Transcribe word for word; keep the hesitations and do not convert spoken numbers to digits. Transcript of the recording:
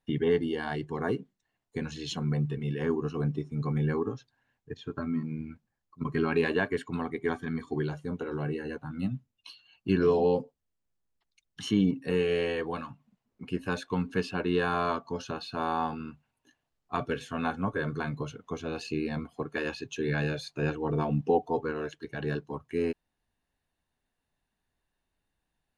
Iberia y por ahí, que no sé si son veinte mil euros o veinticinco mil euros. Eso también como que lo haría ya, que es como lo que quiero hacer en mi jubilación, pero lo haría ya también. Y luego, sí, eh, bueno, quizás confesaría cosas a, a personas, ¿no? Que en plan cosas, cosas así, a lo mejor que hayas hecho y hayas, te hayas guardado un poco, pero le explicaría el por qué.